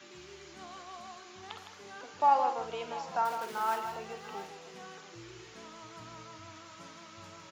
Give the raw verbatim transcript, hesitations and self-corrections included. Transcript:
упала во время станда на альфа ютуб.